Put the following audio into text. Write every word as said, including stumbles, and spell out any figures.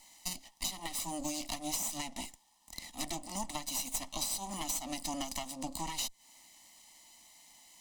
i že nefungují ani sliby. V dubnu dva tisíce osm na summitu NATO v Bukurešti